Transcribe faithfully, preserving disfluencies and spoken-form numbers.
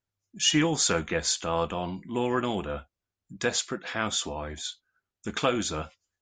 She also guest starred on "Law and Order", "Desperate Housewives", "The Closer",